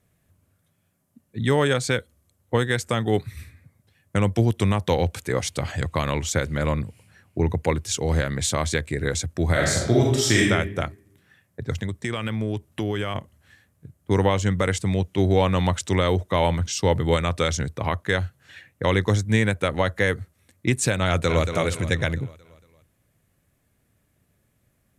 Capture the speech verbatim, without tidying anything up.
Joo, ja se oikeastaan kun meillä on puhuttu NATO-optiosta, joka on ollut se, että meillä on ulkopoliittisissa ohjelmissa, asiakirjoissa, puheissa puhuttu siitä, että, että jos niin kuin tilanne muuttuu ja turvallisuusympäristö muuttuu huonommaksi, tulee uhkaavammaksi, Suomi voi NATO-jäsenyyttä hakea. Ja oliko sitten niin, että vaikka ei itse en ajatellut, että olisi mitenkään niin kuin